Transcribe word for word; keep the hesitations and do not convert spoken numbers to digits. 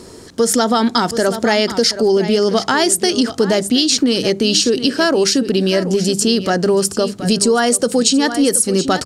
По словам авторов проекта «Школа Белого Аиста», их подопечные – это еще и хороший пример для детей и подростков. Ведь у аистов очень ответственный подход